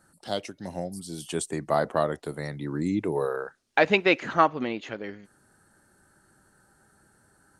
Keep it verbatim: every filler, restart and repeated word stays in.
Patrick Mahomes is just a byproduct of Andy Reid, or I think they complement each other.